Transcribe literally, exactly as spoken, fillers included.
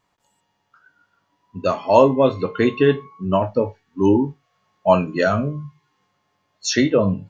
The hall was located north of Bloor on Yonge Street on